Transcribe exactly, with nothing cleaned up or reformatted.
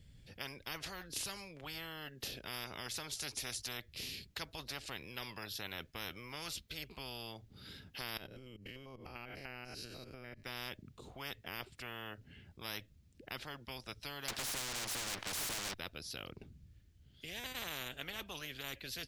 And I've heard some weird, uh, or some statistic, couple different numbers in it, but most people have, that quit after, like, I've heard both the third episode and like the seventh episode. Yeah, I mean, I believe that because it,